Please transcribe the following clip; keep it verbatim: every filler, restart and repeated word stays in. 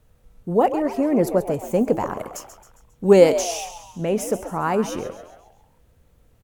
What you're hearing is what they think about it, which may surprise you.